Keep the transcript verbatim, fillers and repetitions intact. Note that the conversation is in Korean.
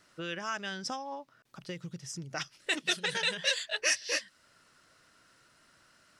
을 하면서 갑자기 그렇게 됐습니다.